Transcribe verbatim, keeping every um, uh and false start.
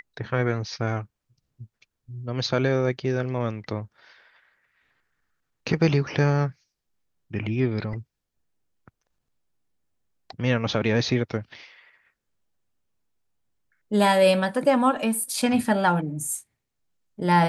Déjame pensar. No me sale de aquí del momento. ¿Qué película de libro? Mira, no sabría decirte. La de Matate de Amor es Jennifer Lawrence. La